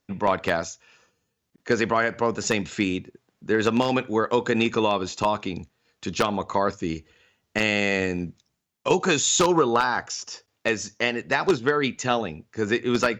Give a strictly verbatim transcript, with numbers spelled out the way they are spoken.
broadcast because they brought brought the same feed. There's a moment where Oka Nikolov is talking to John McCarthy, and Oka is so relaxed, as and it, that was very telling because it, it was like